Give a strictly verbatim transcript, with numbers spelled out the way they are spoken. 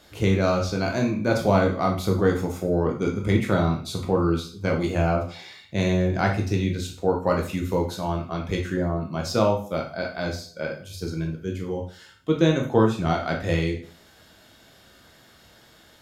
K D us. And, and that's why I'm so grateful for the, the Patreon supporters that we have. And I continue to support quite a few folks on, on Patreon myself uh, as uh, just as an individual. But then, of course, you know, I, I pay